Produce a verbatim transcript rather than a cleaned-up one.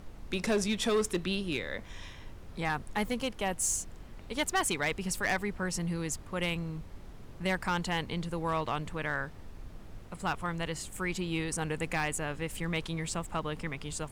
because you chose to be here. Yeah, I think it gets it gets messy, right? Because for every person who is putting their content into the world on Twitter, a platform that is free to use under the guise of if you're making yourself public, you're making yourself